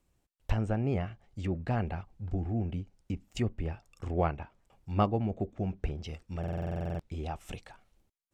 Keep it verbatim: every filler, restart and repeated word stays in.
Tanzania, Uganda, Burundi, Ethiopia, Rwanda. Mago moko kuom pinje ma e Afrika.